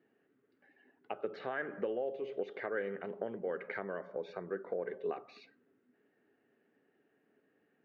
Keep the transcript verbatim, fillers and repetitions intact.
At the time, the Lotus was carrying an onboard camera for some recorded laps.